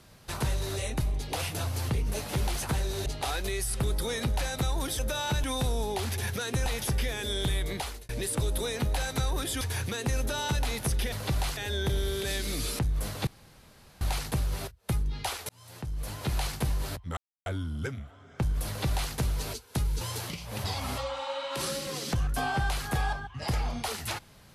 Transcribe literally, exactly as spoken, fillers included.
واحنا بنتكلم هنسكت وانت موجود عنود ما نرضى نتكلم نسكت وانت موجود ما نرضى نتكلم معلم